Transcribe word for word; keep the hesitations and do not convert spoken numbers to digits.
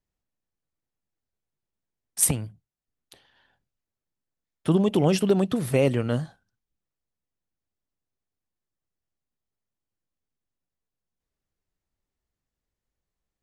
Sim. Tudo muito longe, tudo é muito velho, né?